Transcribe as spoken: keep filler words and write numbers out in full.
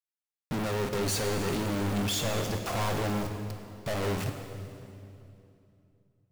you know what they say, that you, you solve the problem of